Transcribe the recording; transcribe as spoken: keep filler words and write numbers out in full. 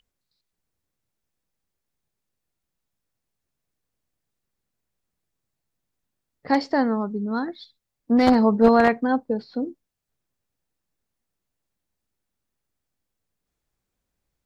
Kaç tane hobin var? Ne, hobi olarak ne yapıyorsun?